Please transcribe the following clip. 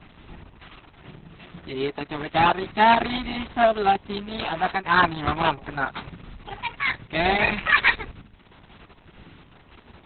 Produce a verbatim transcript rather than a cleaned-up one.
Kita coba cari-cari di sebelah sini. Ada kan? Ah nih, Mamam kena. Oke. Okay.